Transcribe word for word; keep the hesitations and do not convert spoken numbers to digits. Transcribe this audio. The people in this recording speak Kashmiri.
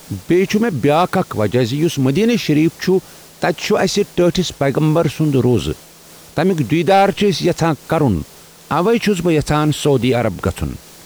بیٚیہِ چھُ مےٚ بیٛاکھ اکھ وجہ زِ یُس مدیٖنہ شریٖف چھُ تتہِ چھُ اسہِ ٹٲٹھس پیغمبر سُنٛد روزٕ تمیُک دیٖدار چھِ أسۍ یژھان کرُن اوے چھُس بہٕ یژھان سعودی عرب گژھُن